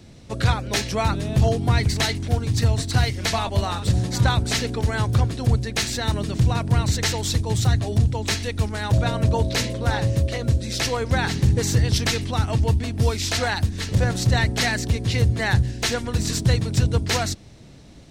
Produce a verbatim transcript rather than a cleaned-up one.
Cop, no drop. Hold mics like ponytails tight and bobble ops. Stop, stick around, come through and dig the sound of the fly brown six oh six oh psycho who throws a dick around. Bound to go three plat, came to destroy rap. It's an intricate plot of a b-boy strap. Fem stack cats get kidnapped. Then release a statement to the press.